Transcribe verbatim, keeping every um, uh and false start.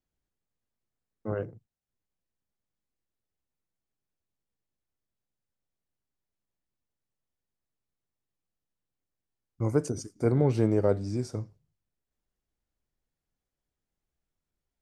Ouais. En fait, ça s'est tellement généralisé, ça.